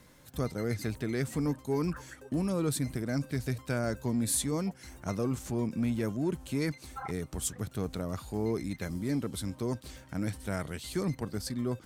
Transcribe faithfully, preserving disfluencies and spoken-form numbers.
a través del teléfono con uno de los integrantes de esta comisión, Adolfo Millabur, que eh, por supuesto trabajó y también representó a nuestra región, por decirlo